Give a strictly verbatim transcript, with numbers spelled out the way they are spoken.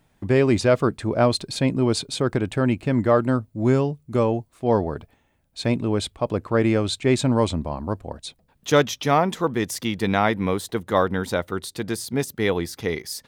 Bailey's effort to oust Saint Louis Circuit Attorney Kim Gardner will go forward. Saint Louis Public Radio's Jason Rosenbaum reports. Judge John Torbitsky denied most of Gardner's efforts to dismiss Bailey's case.